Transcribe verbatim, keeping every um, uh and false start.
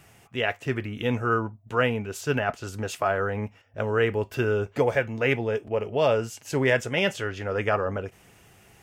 the activity in her brain, the synapses misfiring, and we're able to go ahead and label it what it was. So we had some answers, you know, they got her a medication.